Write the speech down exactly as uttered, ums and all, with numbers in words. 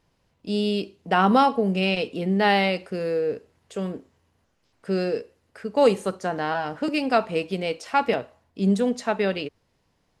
이 남아공에 옛날 그 좀 그 그거 있었잖아. 흑인과 백인의 차별, 인종 차별이